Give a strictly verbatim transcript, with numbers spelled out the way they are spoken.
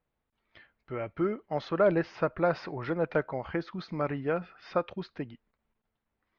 Peu à peu, Ansola laisse sa place au jeune attaquant Jesús María Satrústegui.